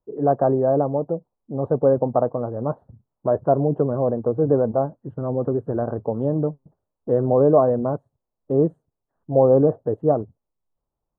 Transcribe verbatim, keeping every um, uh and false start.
la calidad de la moto no se puede comparar con las demás. Va a estar mucho mejor. Entonces, de verdad, es una moto que se la recomiendo. El modelo, además, es modelo especial.